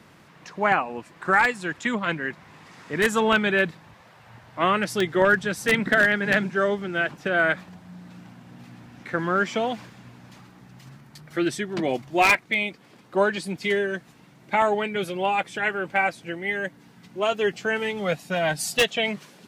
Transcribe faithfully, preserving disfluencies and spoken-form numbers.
twelve. Chrysler two hundred. It is a limited. Honestly gorgeous. Same car Eminem drove in that uh, commercial for the Super Bowl. Black paint, gorgeous interior, power windows and locks, driver and passenger mirror, leather trimming with uh, stitching.